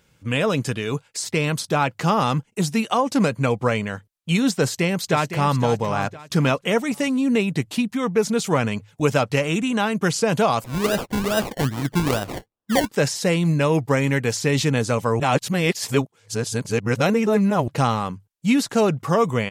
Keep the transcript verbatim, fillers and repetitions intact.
Mailing to do, Stamps dot com is the ultimate no-brainer. Use the Stamps dot com mobile app to mail everything you need to keep your business running with up to eighty-nine percent off U S P S and U P S. Make the same no-brainer decision as over. Use code PROGRAM